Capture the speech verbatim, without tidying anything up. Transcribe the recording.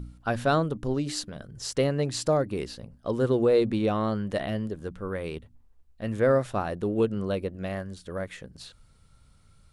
I found a policeman standing stargazing a little way beyond the end of the parade, and verified the wooden-legged man's directions.